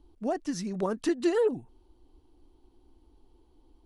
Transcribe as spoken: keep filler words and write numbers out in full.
What does he want to do?